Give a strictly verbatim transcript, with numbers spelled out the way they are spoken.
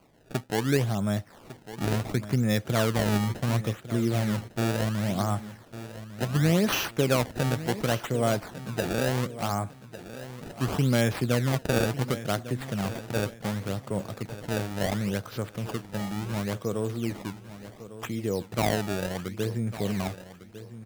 podliehame všetkým nepravdám, musíme na to vplývame, vplývame a dnes teda chceme pokračovať a skúsime si dať nejaké také praktické nástroje v tom, že ako, ako to zvládnuť, ako sa v tom všetkom vyznať, ako rozlíšiť, či ide o pravdu alebo dezinformáciu.